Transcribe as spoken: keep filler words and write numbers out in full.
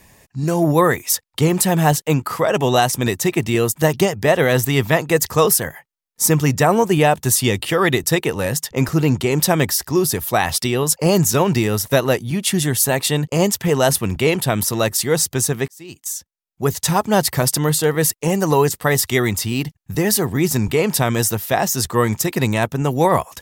No worries. Game Time has incredible last-minute ticket deals that get better as the event gets closer. Simply download the app to see a curated ticket list, including Game Time exclusive flash deals and zone deals that let you choose your section and pay less when Game Time selects your specific seats. With top-notch customer service and the lowest price guaranteed, there's a reason Game Time is the fastest-growing ticketing app in the world.